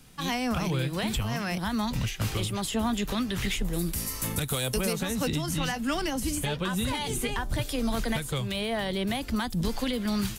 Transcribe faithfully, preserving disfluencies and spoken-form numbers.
Ah ouais, ouais, ah ouais, ouais, ouais, ouais. Vraiment. Moi, je peu... Et je m'en suis rendu compte depuis que je suis blonde. D'accord. Et après, donc les gens se retournent sur la blonde et ensuite ils disent après, après, c'est après qu'ils me reconnaissent. Mais euh, les mecs matent beaucoup les blondes.